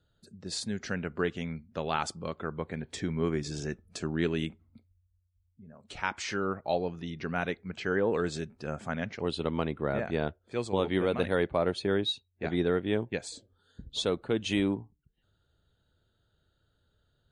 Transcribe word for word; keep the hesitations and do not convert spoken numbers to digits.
this new trend of breaking the last book or book into two movies, is it to really, you know, capture all of the dramatic material, or is it uh, financial? Or is it a money grab? Yeah. yeah. Feels a well, have you read money. the Harry Potter series? Yeah. Have either of you? Yes. So could you